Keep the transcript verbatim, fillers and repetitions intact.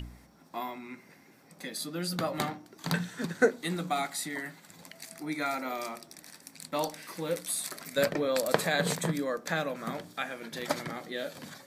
Um, okay, so there's the belt mount. In the box here, we got uh, belt clips that will attach to your paddle mount. I haven't taken them out yet.